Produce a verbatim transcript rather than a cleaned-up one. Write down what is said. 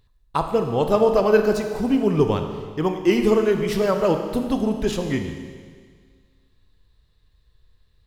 আপনার মতামত আমাদের কাছে খুবই মূল্যবান এবং এই ধরনের বিষয় আমরা অত্যন্ত গুরুত্বের সঙ্গে নিই।